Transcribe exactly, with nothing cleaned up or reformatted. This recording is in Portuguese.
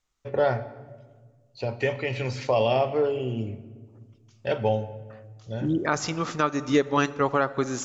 Pra... Tinha tempo que a gente não se falava e é bom, né? E assim no final do dia é bom a gente procurar coisas